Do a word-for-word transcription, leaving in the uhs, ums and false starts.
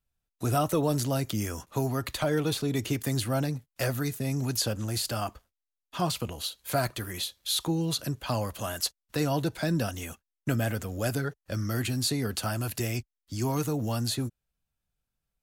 Without the ones like you, who work tirelessly to keep things running, everything would suddenly stop. Hospitals, factories, schools, and power plants, they all depend on you. No matter the weather, emergency, or time of day, you're the ones who...